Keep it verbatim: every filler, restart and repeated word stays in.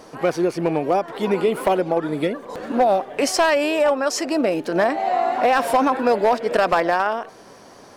Começa assim, Mamanguá, porque ninguém fala mal de ninguém? Bom, isso aí é o meu segmento, né? É a forma como eu gosto de trabalhar.